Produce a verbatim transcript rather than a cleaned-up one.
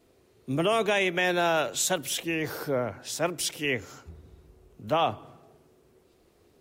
Mnoga imena srpskih, srpskih, da,